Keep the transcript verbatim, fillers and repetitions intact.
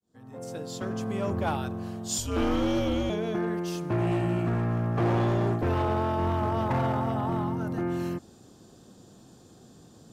And it says, search me, O God. Search me, O God.